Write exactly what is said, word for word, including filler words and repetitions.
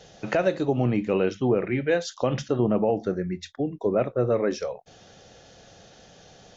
L'arcada que comunica les dues ribes consta d'una volta de mig punt coberta de rajol.